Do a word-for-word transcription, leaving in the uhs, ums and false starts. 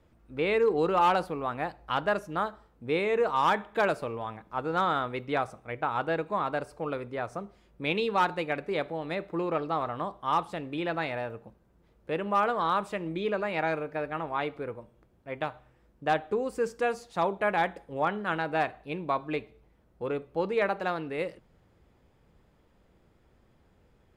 வேறு ஒரு ஆளை சொல்லுவாங்க. அதர்ஸ்னால் வேறு ஆட்களை சொல்லுவாங்க. அதுதான் வித்தியாசம், ரைட்டா? அதருக்கும் அதர்ஸ்க்கும் உள்ள வித்தியாசம். மெனி வார்த்தைக்கு அடுத்து எப்போவுமே ப்ளூரல் தான் வரணும். ஆப்ஷன் பியில் தான் எரர் இருக்கும். பெரும்பாலும் ஆப்ஷன் பியில் தான் எரர் இருக்கிறதுக்கான வாய்ப்பு இருக்கும், ரைட்டா? The two sisters shouted at one another in public. ஒரு பொது இடத்துல வந்து